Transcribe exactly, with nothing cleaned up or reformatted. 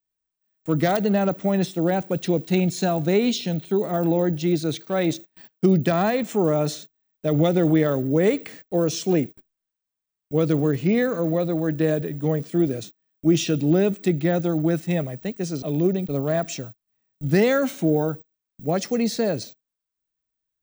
For God did not appoint us to wrath, but to obtain salvation through our Lord Jesus Christ, who died for us, that whether we are awake or asleep, whether we're here or whether we're dead and going through this, we should live together with him. I think this is alluding to the rapture. Therefore, watch what he says.